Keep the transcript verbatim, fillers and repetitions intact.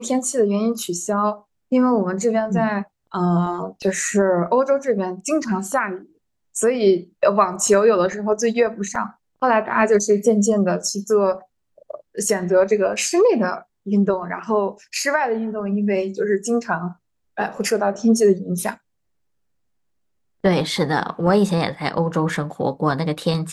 天气的原因取消，因为我们这边嗯，在呃，就是欧洲这边经常下雨，所以呃网球有的时候就约不上。后来大家就是渐渐的去做呃选择这个室内的运动，然后室外的运动，因为就是经常呃会受到天气的影响。对，是的，我以前也在欧洲生活过，那个天